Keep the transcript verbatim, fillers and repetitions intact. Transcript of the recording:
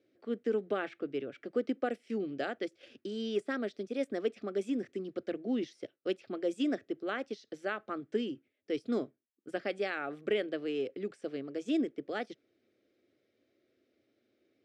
какую ты рубашку берешь, какой ты парфюм, да, то есть, и самое, что интересно, в этих магазинах ты не поторгуешься, в этих магазинах ты платишь за понты, то есть, ну, заходя в брендовые люксовые магазины, ты платишь